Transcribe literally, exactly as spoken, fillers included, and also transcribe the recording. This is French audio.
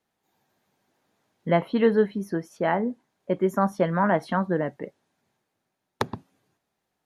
La philosophie sociale est essentiellement la science de la paix.